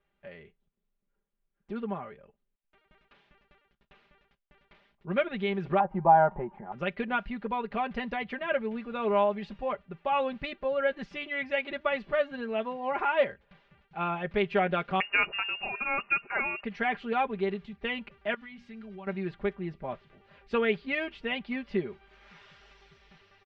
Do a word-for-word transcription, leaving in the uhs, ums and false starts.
Hey. Do the Mario. Remember, the game is brought to you by our Patreons. I could not puke up all the content I churn out every week without all of your support. The following people are at the senior executive vice president level or higher. Uh, at patreon dot com. Contractually obligated to thank every single one of you as quickly as possible. So a huge thank you to